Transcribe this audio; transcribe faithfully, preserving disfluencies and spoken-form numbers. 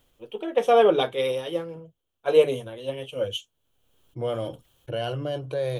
¿Tú crees que sea de verdad que hayan alienígenas que hayan hecho eso? Bueno, realmente